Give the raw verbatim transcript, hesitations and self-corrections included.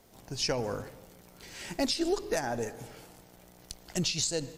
to show her. And she looked at it, and she said,